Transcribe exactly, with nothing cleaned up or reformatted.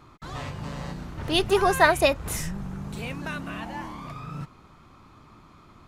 ビューティフルサンセット。